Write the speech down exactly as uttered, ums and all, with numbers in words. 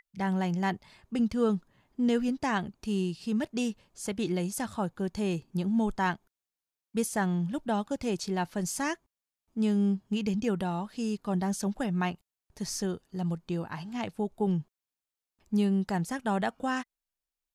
đang lành lặn, bình thường. Nếu hiến tạng thì khi mất đi sẽ bị lấy ra khỏi cơ thể những mô tạng. Biết rằng lúc đó cơ thể chỉ là phần xác, nhưng nghĩ đến điều đó khi còn đang sống khỏe mạnh thực sự là một điều ái ngại vô cùng. Nhưng cảm giác đó đã qua.